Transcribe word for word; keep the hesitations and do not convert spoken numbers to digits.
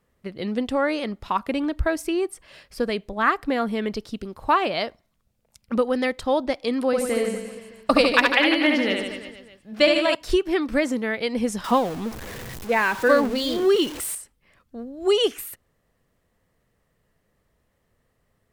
inventory and pocketing the proceeds. So they blackmail him into keeping quiet. But when they're told that invoices, okay, I, I didn't mention this. They like keep him prisoner in his home. Yeah, for, for weeks. Weeks. Weeks.